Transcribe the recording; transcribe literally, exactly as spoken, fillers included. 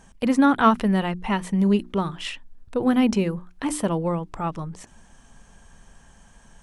It is not often that I pass Nuit Blanche, but when I do, I settle world problems.